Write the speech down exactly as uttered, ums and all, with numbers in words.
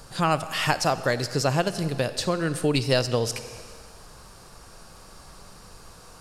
kind of had to upgrade is because I had to think about two hundred forty thousand dollars